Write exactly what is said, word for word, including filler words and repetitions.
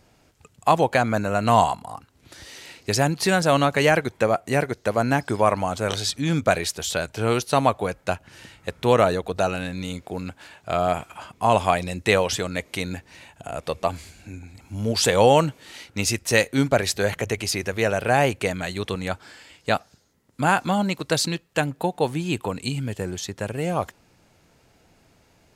avokämmenellä naamaan. Ja sehän nyt sinänsä on aika järkyttävä, järkyttävä näky varmaan sellaisessa ympäristössä, että se on just sama kuin, että, että tuodaan joku tällainen niin kuin, äh, alhainen teos jonnekin äh, tota, museoon, niin sitten se ympäristö ehkä teki siitä vielä räikeämmän jutun. Ja, ja mä, mä oon niin kuin tässä nyt tämän koko viikon ihmetellyt sitä reaktiota